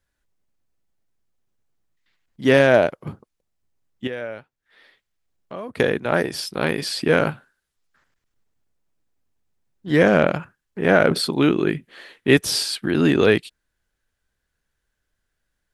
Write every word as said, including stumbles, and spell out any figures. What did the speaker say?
Yeah. Yeah. Okay, nice, nice. Yeah. Yeah. Yeah, absolutely. It's really like